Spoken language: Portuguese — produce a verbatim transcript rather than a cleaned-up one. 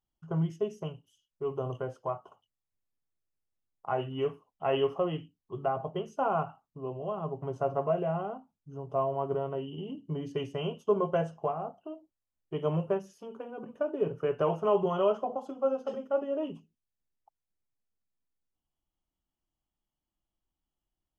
Fica mil e seiscentos eu dando P S quatro. Aí eu, aí eu falei, dá pra pensar. Vamos lá, vou começar a trabalhar, juntar uma grana aí, mil e seiscentos, dou meu P S quatro, pegamos um P S cinco aí na brincadeira. Foi até o final do ano, eu acho que eu consigo fazer essa brincadeira aí.